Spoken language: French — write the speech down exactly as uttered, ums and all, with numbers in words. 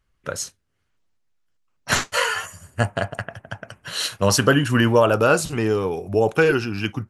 Passe. Alors c'est pas lui que je voulais voir à la base, mais euh, bon après je, je l'écoute